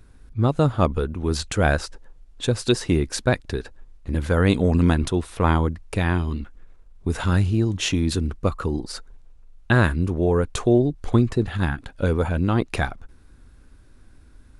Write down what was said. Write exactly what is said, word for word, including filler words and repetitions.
Mother Hubbard was dressed just as he expected, in a very ornamental flowered gown, with high-heeled shoes and buckles, and wore a tall pointed hat over her nightcap.